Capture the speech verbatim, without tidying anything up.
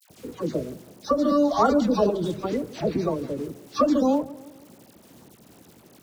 సదరు ఆరోగ్య పాలన చెప్పాలి హ్యాపీగా ఉంటారు. సదరు